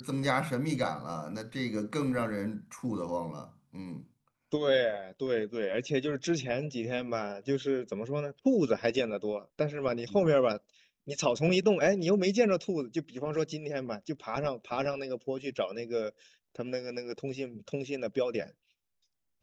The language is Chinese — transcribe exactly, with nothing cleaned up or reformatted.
增加神秘感了，那这个更让人怵得慌了。嗯。对对对，而且就是之前几天吧，就是怎么说呢，兔子还见得多，但是吧，你后面吧，你草丛一动，哎，你又没见着兔子。就比方说今天吧，就爬上爬上那个坡去找那个他们那个那个通信通信的标点，